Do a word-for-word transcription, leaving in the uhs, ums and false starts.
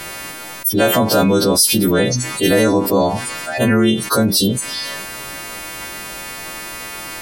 l'Atlanta Motor Speedway et l'aéroport Henry County